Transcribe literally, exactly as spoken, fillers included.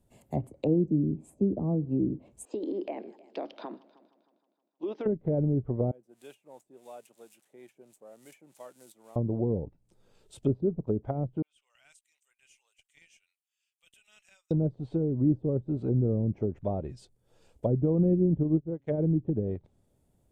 That's A D C R U C E M dot com. Luther Academy provides additional theological education for our mission partners around the world, specifically pastors who are asking for additional education but do not have the necessary resources in their own church bodies. By donating to Luther Academy today,